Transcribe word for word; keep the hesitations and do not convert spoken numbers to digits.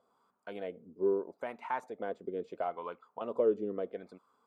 Again, a fantastic matchup against Chicago. Like, Wendell Carter Junior might get in some